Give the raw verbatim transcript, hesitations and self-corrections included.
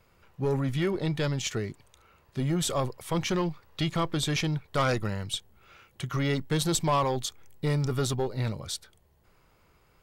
We'll review and demonstrate the use of functional decomposition diagrams to create business models in the Visible Analyst.